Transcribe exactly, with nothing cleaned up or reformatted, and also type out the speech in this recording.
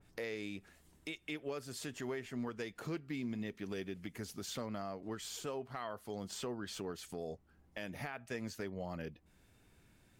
a it, it was a situation where they could be manipulated because the Son'a were so powerful and so resourceful and had things they wanted.